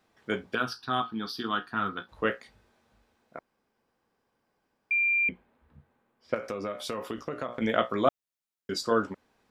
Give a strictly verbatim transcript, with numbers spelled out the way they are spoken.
the desktop, and you'll see like kind of the quick uh, set those up. So if we click up in the upper left, the storage,